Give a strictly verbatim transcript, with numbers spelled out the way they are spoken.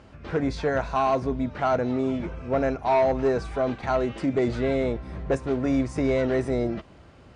Pretty sure Haas will be proud of me running all this from Cali to Beijing. Best believe C N Racing